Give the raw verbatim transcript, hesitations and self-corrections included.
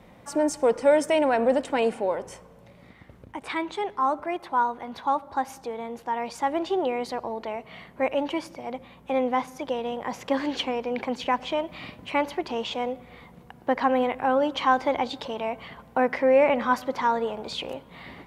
Announcements for Thursday, November the twenty-fourth. Attention all grade twelve and twelve plus students that are seventeen years or older who are interested in investigating a skill and trade in construction, transportation, becoming an early childhood educator, or a career in hospitality industry.